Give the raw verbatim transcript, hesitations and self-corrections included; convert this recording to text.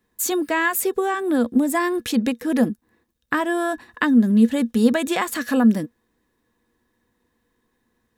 सिम गासैबो आंनो मोजां फिडबेक होदों आरो आं नोंनिफ्राय बेबायदि आसा खालामदों।